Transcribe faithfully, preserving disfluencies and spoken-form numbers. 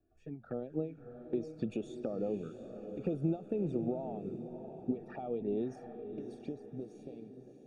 option currently is to just start over, because nothing's wrong with how it is. It's just the same thing.